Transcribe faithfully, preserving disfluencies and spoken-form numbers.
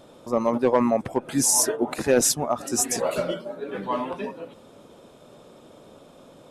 Dans un environnement propice aux créations artistiques.